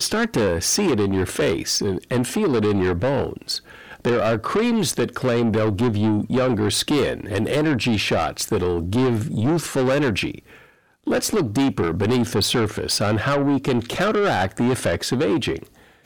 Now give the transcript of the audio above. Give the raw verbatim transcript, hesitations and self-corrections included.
start to see it in your face and, and feel it in your bones. There are creams that claim they'll give you younger skin and energy shots that'll give youthful energy. Let's look deeper beneath the surface on how we can counteract the effects of aging.